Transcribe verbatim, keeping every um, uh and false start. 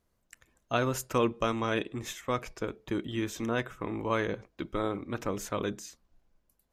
I was told by my instructor to use nichrome wire to burn metal solids.